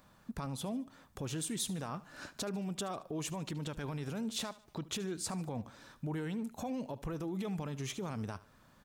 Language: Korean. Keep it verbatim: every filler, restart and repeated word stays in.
방송 보실 수 있습니다. 짧은 문자 오십 원, 긴 문자 백 원이들은 샵 구칠삼공 무료인 콩 어플에도 의견 보내주시기 바랍니다.